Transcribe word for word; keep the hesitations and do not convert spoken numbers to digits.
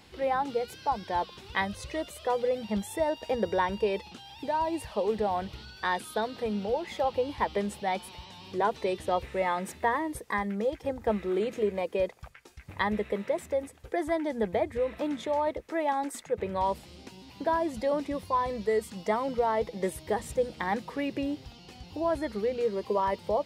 Priyank gets pumped up and strips, covering himself in the blanket. Guys, hold on, as something more shocking happens next. Love takes off Priyank's pants and make him completely naked. And the contestants present in the bedroom enjoyed Priyank's stripping off. Guys, don't you find this downright disgusting and creepy? Was it really required for